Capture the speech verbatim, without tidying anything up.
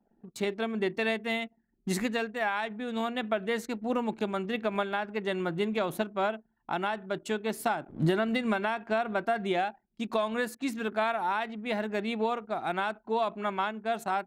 क्षेत्र में देते रहते हैं, जिसके चलते आज भी उन्होंने प्रदेश के पूर्व मुख्यमंत्री कमलनाथ के जन्मदिन के अवसर पर अनाथ बच्चों के साथ जन्मदिन मनाकर बता दिया कि कांग्रेस किस प्रकार आज भी हर गरीब और अनाथ को अपना मानकर साथ